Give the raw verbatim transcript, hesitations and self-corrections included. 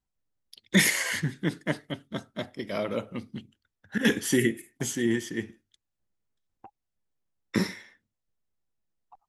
Qué cabrón. Sí, sí, sí.